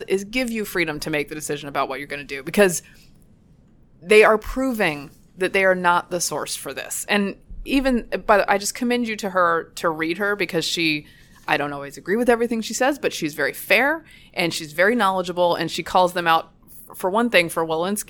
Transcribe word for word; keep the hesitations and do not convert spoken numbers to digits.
is give you freedom to make the decision about what you're going to do, because they are proving that they are not the source for this. And even, but I just commend you to her to read her, because she, I don't always agree with everything she says, but she's very fair and she's very knowledgeable, and she calls them out for one thing for Walensky